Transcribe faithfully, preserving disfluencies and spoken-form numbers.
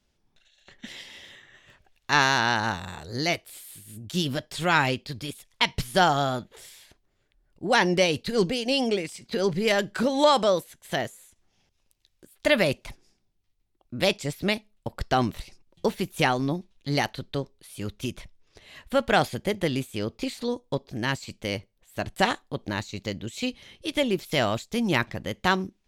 Ah, let's give a try to this episode. One day it will be in English, it will be a global success. Здравейте! Вече сме октомври. Официално лятото си отиде. Въпросът е дали си е отишло от нашите сърца, от нашите души и дали все още някъде там